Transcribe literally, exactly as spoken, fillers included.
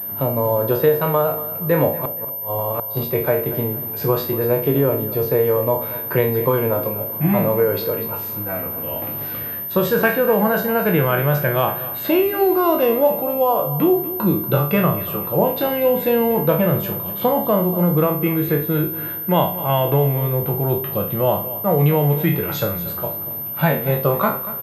あの女性様でも安心して快適に過ごしていただけるように女性用のクレンジングオイルなども、うん、あのご用意しております。なるほど。そして先ほどお話の中にもありましたが、専用ガーデンはこれはドッグだけなんでしょうか、ワンちゃん用専用だけなんでしょうか。その他のところのグランピング施設、まあドームのところとかにはお庭もついてらっしゃるんですか。はい、えーと各